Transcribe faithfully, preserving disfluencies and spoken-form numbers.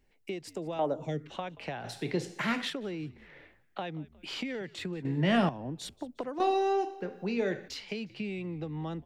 It's the Wild at Heart podcast, because actually I'm here to announce that we are taking the month